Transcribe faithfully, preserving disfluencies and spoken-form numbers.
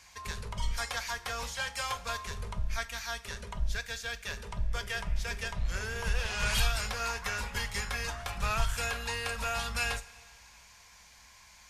حكى حكى وشكى وبكى حكى حكى شكى شكى بكى شكى انا انا قلبي كبير ما اخلي مهما